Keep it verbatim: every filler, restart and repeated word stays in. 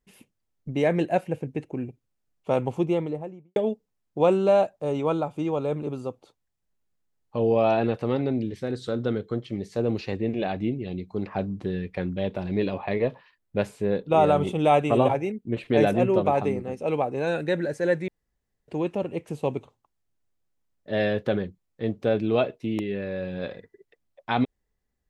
بيعمل قفله في البيت كله. فالمفروض يعمل ايه؟ هل يبيعه ولا آه، يولع فيه ولا يعمل ايه بالظبط؟ هو انا اتمنى ان اللي سأل السؤال ده ما يكونش من الساده المشاهدين اللي قاعدين، يعني يكون حد كان بايت على ميل او حاجه. بس لا لا، مش من يعني اللي قاعدين. اللي طالما قاعدين مش من اللي قاعدين، هيسالوا طب الحمد بعدين، لله. هيسالوا بعدين. انا جايب الاسئله دي تويتر اكس سابقا. آه تمام. انت دلوقتي آه